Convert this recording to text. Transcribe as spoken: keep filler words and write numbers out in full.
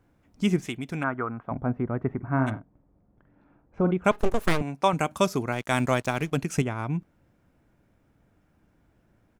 ยี่สิบสี่มิถุนายนสองพันสี่ร้อยเจ็ดสิบห้าสวัสดีครับคุณผู้ฟังต้อนรับเข้าสู่รายการรอยจารึกบันทึกสยาม